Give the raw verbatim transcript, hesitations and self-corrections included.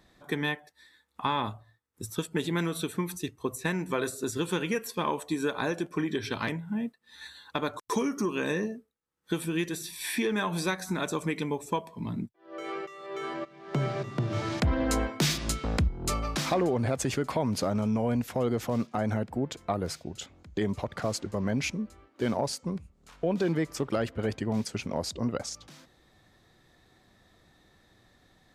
gemerkt, ah, das trifft mich immer nur zu fünfzig Prozent, weil es, es referiert zwar auf diese alte politische Einheit, aber kulturell referiert es viel mehr auf Sachsen als auf Mecklenburg-Vorpommern. Hallo und herzlich willkommen zu einer neuen Folge von Einheit gut, alles gut, dem Podcast über Menschen, den Osten und den Weg zur Gleichberechtigung zwischen Ost und West.